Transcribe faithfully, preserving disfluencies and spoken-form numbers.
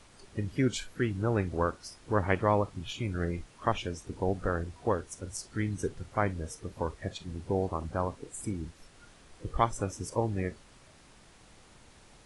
in huge free milling works where hydraulic machinery crushes the gold-bearing quartz and screens it to fineness before catching the gold on delicate seeds, the process is only